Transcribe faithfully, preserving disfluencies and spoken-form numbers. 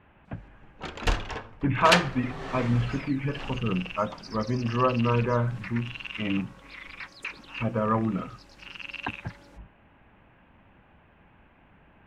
It has the administrative headquarters at Ravindra Nagar Bus in Hadaraula.